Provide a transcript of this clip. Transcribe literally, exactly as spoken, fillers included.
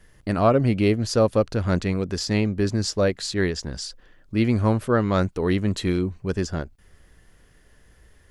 In autumn, he gave himself up to hunting with the same business-like seriousness, leaving home for a month or even two with his hunt.